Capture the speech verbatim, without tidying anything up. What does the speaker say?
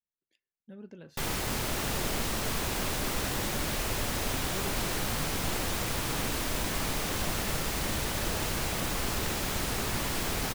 Nevertheless,